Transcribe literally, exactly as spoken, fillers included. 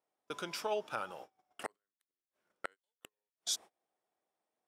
The control panel.